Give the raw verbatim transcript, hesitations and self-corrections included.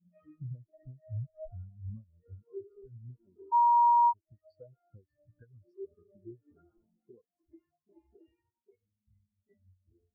He has spent much time and money in experimental work with success has demonstrated to wisdom and support.